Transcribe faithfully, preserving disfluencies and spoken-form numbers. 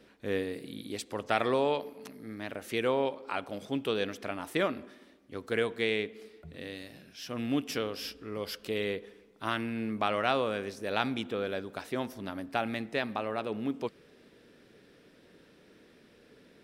Eh, y exportarlo me refiero al conjunto de nuestra nación. Yo creo que eh, son muchos los que han valorado desde el ámbito de la educación, fundamentalmente, han valorado muy positivamente